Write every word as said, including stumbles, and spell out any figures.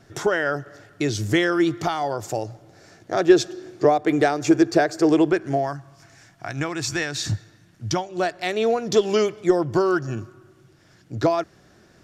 Prayer is very powerful. Now just dropping down through the text a little bit more. Uh, notice this. Don't let anyone dilute your burden. God